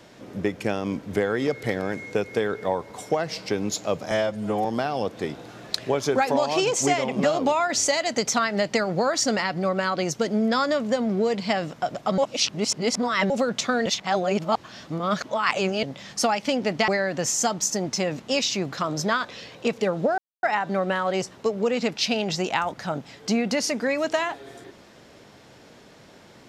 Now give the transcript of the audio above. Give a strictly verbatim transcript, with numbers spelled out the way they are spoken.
become very apparent that there are questions of abnormality. Was it right? Fraud? Well, he said, we Bill Barr said at the time that there were some abnormalities, but none of them would have uh, overturned. So I think that that's where the substantive issue comes, not if there were abnormalities, but would it have changed the outcome? Do you disagree with that?